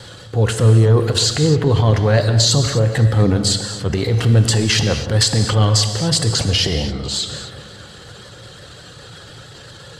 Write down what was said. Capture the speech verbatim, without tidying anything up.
Portfolio of scalable hardware and software components for the implementation of best-in-class plastics machines.